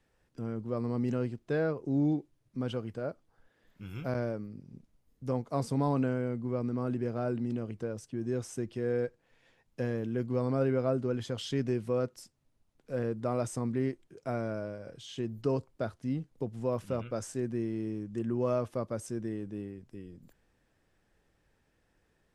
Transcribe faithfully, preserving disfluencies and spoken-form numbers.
un gouvernement minoritaire ou majoritaire. Mm-hmm. Euh, donc, en ce moment, on a un gouvernement libéral minoritaire. Ce qui veut dire, c'est que euh, le gouvernement libéral doit aller chercher des votes euh, dans l'Assemblée euh, chez d'autres partis pour pouvoir faire mm-hmm. passer des, des lois, faire passer des... des, des